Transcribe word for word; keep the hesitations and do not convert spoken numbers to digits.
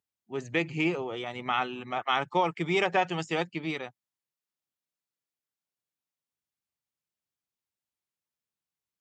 with big he يعني مع ال مع مع القوة الكبيرة تأتي مسؤوليات كبيرة.